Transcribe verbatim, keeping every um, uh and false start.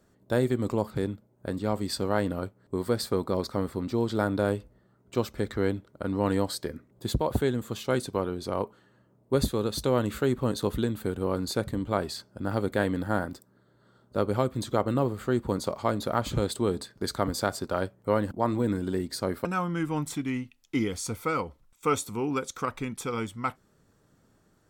David McLaughlin and Yavi Serrano, with Westfield goals coming from George Landay, Josh Pickering and Ronnie Austin. Despite feeling frustrated by the result, Westfield are still only three points off Linfield, who are in second place, and they have a game in hand. They'll be hoping to grab another three points at home to Ashurst Wood this coming Saturday, who are only one win in the league so far. And now we move on to the E S F L. First of all, let's crack into those Mac...